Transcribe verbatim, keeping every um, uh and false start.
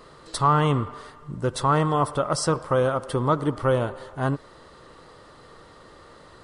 time, the time after Asr prayer up to Maghrib prayer, and